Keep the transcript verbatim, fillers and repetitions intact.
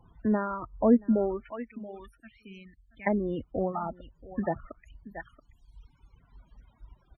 na oedd modd oedd modd yr hyn ynni olaf ddechrau.